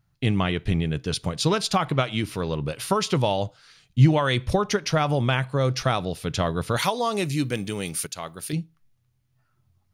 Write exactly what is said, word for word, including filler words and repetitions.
in my opinion, at this point. So let's talk about you for a little bit. First of all, you are a portrait travel, macro travel photographer. How long have you been doing photography?